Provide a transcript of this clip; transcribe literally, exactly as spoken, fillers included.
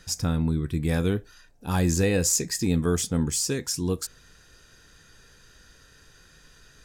last time we were together. Isaiah sixty and verse number six looks